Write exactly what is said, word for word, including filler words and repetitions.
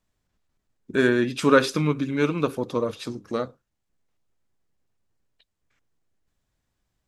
Ee, hiç uğraştım mı bilmiyorum da fotoğrafçılıkla.